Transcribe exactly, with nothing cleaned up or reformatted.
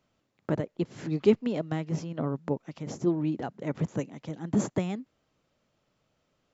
But uh, if you give me a magazine or a book, I can still read up everything. I can understand